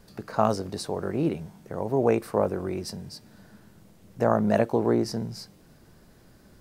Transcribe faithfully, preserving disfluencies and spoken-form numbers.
because of disordered eating. They're overweight for other reasons. There are medical reasons.